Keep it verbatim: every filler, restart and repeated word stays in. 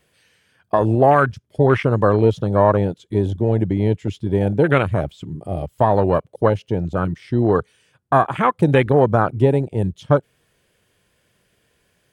a large portion of our listening audience is going to be interested in. They're going to have some uh, follow-up questions, I'm sure. Uh, how can they go about getting in touch?